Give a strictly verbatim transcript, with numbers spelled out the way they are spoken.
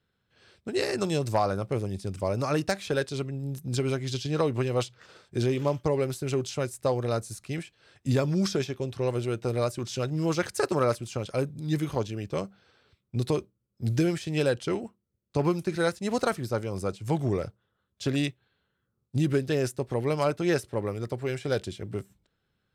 No nie, no nie odwalę, na pewno nic nie odwalę, no ale i tak się leczę, żeby, żeby takich rzeczy nie robić, ponieważ jeżeli mam problem z tym, żeby utrzymać stałą relację z kimś i ja muszę się kontrolować, żeby tę relację utrzymać, mimo że chcę tą relację utrzymać, ale nie wychodzi mi to, no to gdybym się nie leczył, to bym tych relacji nie potrafił zawiązać w ogóle. Czyli niby nie jest to problem, ale to jest problem i dlatego powinien się leczyć. Jakby